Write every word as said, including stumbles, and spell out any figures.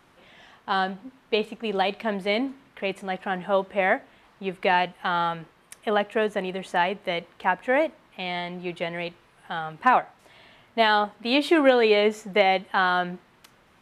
Um, basically, light comes in, creates an electron-hole pair. You've got um, electrodes on either side that capture it, and you generate um, power. Now, the issue really is that um,